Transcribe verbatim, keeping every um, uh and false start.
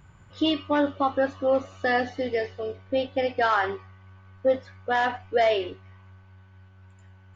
Keyport Public Schools serves students from pre-kindergarten through twelfth grade.